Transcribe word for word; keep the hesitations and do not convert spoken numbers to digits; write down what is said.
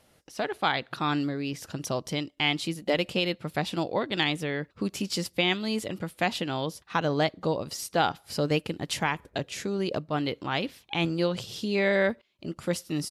certified KonMari's consultant, and she's a dedicated professional organizer who teaches families and professionals how to let go of stuff so they can attract a truly abundant life. And you'll hear in Kristen's